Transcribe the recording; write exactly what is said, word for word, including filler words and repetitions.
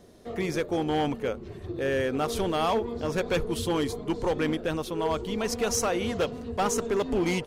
Crise econômica é, nacional, as repercussões do problema internacional aqui, mas que a saída passa pela política.